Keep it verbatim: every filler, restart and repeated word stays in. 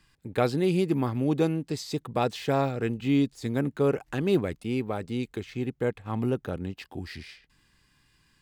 غزنی ہٕنٛدۍ محمودن تہٕ سکھ بادشاہ رنجیت سنگھن کٔر امی وتہِ وادی کٔشیٖر پٮ۪ٹھ حملہٕ کرنٕچ کوٗشش۔